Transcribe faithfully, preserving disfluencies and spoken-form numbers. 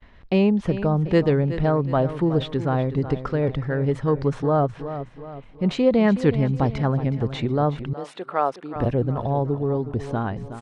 Ames had gone thither impelled by a foolish desire to declare to her his hopeless love, and she had answered him by telling him that she loved Mister Crosby better than all the world besides.